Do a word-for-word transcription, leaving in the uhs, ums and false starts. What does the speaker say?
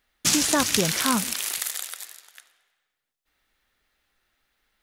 T S O P 点 com